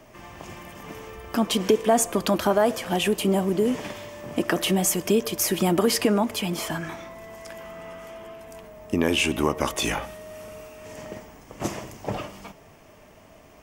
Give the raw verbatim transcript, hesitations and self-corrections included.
Quand tu te déplaces pour ton travail, tu rajoutes une heure ou deux. Et quand tu m'as sauté, tu te souviens brusquement que tu as une femme. Inès, je dois partir.